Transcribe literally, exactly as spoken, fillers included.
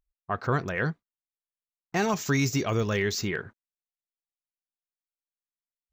our current layer, and I'll freeze the other layers here.